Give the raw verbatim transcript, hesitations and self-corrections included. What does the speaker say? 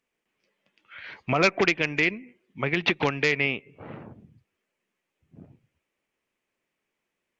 மலர்க்கொடி கண்டேன் மகிழ்ச்சி கொண்டேனே.